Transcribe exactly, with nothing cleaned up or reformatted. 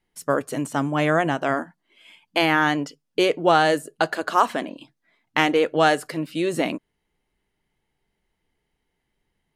experts in some way or another. And it was a cacophony and it was confusing.